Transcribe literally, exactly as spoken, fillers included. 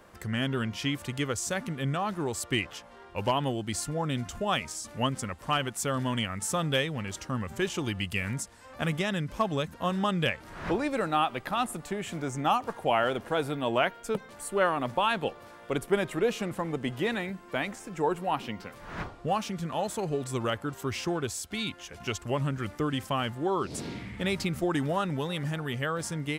Commander-in-Chief to give a second inaugural speech. Obama will be sworn in twice, once in a private ceremony on Sunday when his term officially begins, and again in public on Monday. Believe it or not, the Constitution does not require the president-elect to swear on a Bible, but it's been a tradition from the beginning thanks to George Washington. Washington also holds the record for shortest speech at just one hundred thirty-five words. In eighteen forty-one, William Henry Harrison gave